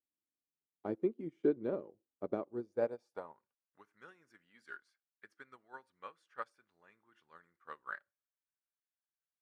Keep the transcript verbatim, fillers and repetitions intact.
I think you should know about Rosetta Stone. With millions of users, it's been the world's most trusted language learning program.